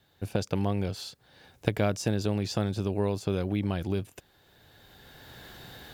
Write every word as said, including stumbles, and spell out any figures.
manifest among us, that God sent his only Son into the world so that we might live